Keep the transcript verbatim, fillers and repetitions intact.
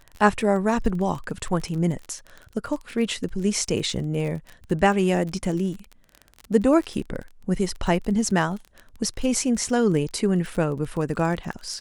After a rapid walk of twenty minutes, Lecoq reached the police station near the Barrière d'Italie. The doorkeeper, with his pipe in his mouth, was pacing slowly to and fro before the guardhouse.